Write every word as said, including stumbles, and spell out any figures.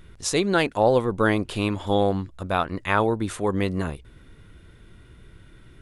The same night, Oliver Brand came home about an hour before midnight.